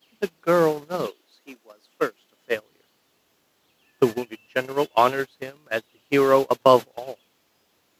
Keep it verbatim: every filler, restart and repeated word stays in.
The girl knows he was first a failure. The wounded general honors him as the hero above all.